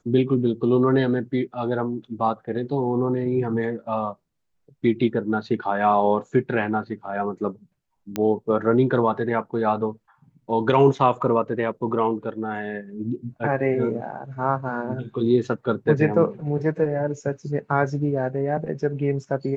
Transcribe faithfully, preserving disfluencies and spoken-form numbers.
बिल्कुल बिल्कुल, उन्होंने हमें पी अगर हम बात करें तो उन्होंने ही हमें पीटी करना सिखाया और फिट रहना सिखाया। मतलब वो रनिंग करवाते थे, आपको याद हो, और ग्राउंड साफ करवाते थे, आपको ग्राउंड करना है। अ- अरे अ- यार, हाँ हाँ। बिल्कुल, ये सब करते थे मुझे तो हम। मुझे तो यार सच में आज भी याद है यार, जब गेम्स का